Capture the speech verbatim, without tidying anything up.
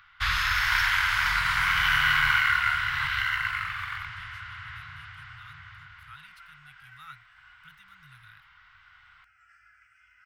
खारिज करने के बाद प्रतिबंध लगाया।